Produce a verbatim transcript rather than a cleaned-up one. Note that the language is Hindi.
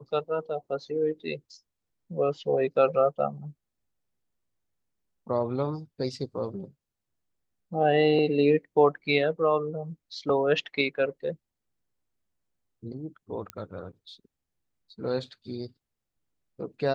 कर रहा था, फंसी हुई थी, बस वही कर रहा था मैं। प्रॉब्लम कैसी प्रॉब्लम? भाई लीड कोड की है प्रॉब्लम, स्लोएस्ट की करके। लीड कोड कर रहा है? स्लोएस्ट की? तो क्या